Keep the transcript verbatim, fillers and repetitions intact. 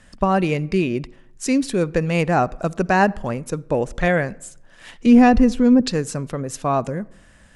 Body, indeed, seems to have been made up of the bad points of both parents. He had his rheumatism from his father,